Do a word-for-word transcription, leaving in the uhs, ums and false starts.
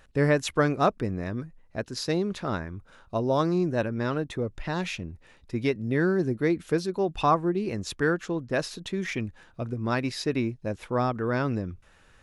There had sprung up in them, at the same time, a longing that amounted to a passion to get nearer the great physical poverty and spiritual destitution of the mighty city that throbbed around them.